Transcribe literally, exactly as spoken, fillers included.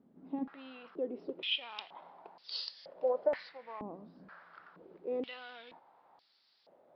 Happy thirty-six shot for festival balls. And, uh,